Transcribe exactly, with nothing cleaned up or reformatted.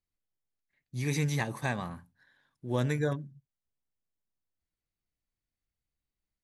一个星期还快吗？我那个